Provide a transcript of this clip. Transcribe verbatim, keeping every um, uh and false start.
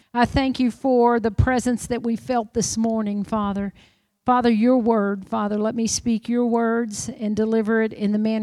I thank you for the presence that we felt this morning, Father. Father, your word, Father, let me speak your words and deliver it in the manner